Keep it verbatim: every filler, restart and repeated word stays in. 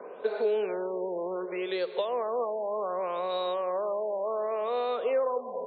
بلقاء